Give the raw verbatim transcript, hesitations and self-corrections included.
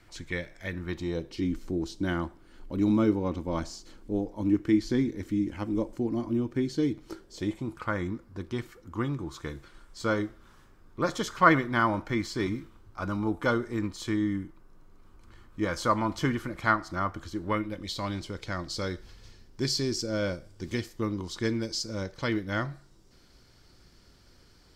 to get NVIDIA GeForce Now on your mobile device or on your P C if you haven't got Fortnite on your P C. So you can claim the GIF Gringle skin. So let's just claim it now on P C, and then we'll go into, yeah, so I'm on two different accounts now because it won't let me sign into accounts. So this is uh, the GIF Gringle skin. Let's uh, claim it now.